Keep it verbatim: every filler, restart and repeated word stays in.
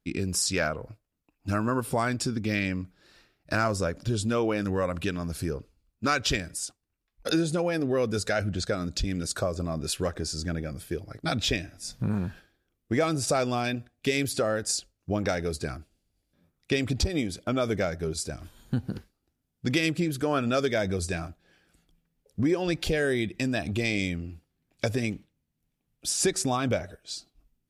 in Seattle. And I remember flying to the game, and I was like, there's no way in the world I'm getting on the field. Not a chance. There's no way in the world this guy who just got on the team that's causing all this ruckus is going to get on the field. Like, not a chance. Mm. We got on the sideline. Game starts. One guy goes down. Game continues. Another guy goes down. The game keeps going. Another guy goes down. We only carried in that game, I think, six linebackers.